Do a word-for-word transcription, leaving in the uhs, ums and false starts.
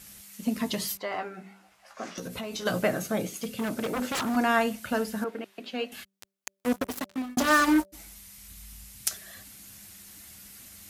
I think I just um, scrunched up the page a little bit, that's why it's sticking up, but it will flatten when I close the Hobonichi. We'll put the second one down.